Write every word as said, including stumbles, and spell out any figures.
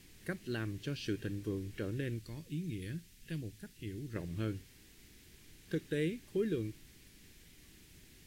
cách làm cho sự thịnh vượng trở nên có ý nghĩa theo một cách hiểu rộng hơn. Thực tế, khối lượng